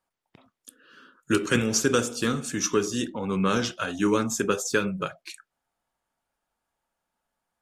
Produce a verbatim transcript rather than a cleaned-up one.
Le prénom Sébastien fut choisi en hommage à Johann Sebastian Bach.